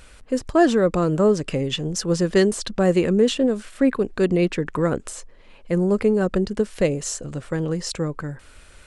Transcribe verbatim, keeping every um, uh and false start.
His pleasure upon those occasions was evinced by the emission of frequent good-natured grunts in looking up into the face of the friendly stroker.